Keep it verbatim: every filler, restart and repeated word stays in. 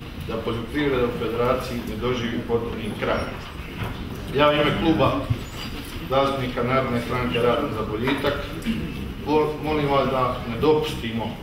da poljoprivreda u Federaciji ne doživi potpuni kraj. Ja u ime kluba zastupnika Narodne stranke Rad za boljitak molim vas da ne dopustimo